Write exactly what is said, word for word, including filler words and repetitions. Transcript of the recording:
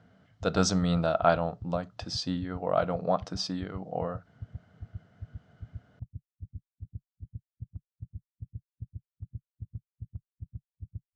That doesn't mean that I don't like to see you, or I don't want to see you, or